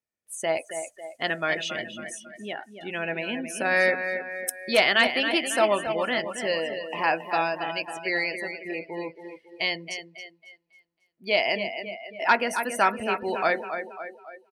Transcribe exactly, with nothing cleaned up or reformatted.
sex, sex and emotions. And emotions. Yeah. Do you know what I mean? You know what I mean? So, yeah, and yeah, I think and it's I, so important to have fun and experience with people and, and, and yeah, and, yeah, and, and I guess for some people, open,